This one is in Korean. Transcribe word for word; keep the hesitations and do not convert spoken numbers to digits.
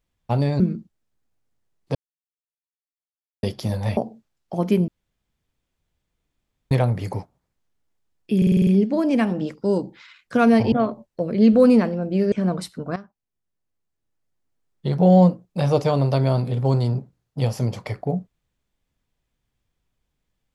나는 음. 있기는 해. 어, 어딘? 이랑 미국. 일본이랑 미국. 그러면 어, 이거 어, 일본인 아니면 미국에 태어나고 싶은 거야? 일본에서 태어난다면 일본인이었으면 좋겠고,